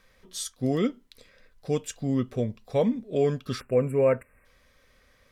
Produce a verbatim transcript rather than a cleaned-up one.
School, codeschool punkt com und gesponsert